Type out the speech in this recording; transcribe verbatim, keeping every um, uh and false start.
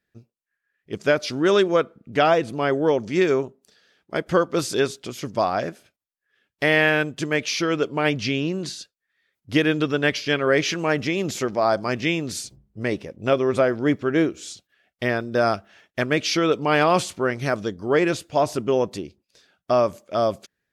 if that's really what guides my worldview, my purpose is to survive and to make sure that my genes get into the next generation. My genes survive. My genes make it. In other words, I reproduce and uh, and make sure that my offspring have the greatest possibility of of